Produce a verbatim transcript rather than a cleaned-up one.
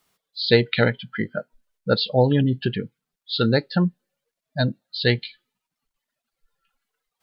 save character prefab. That's all you need to do. Select him and say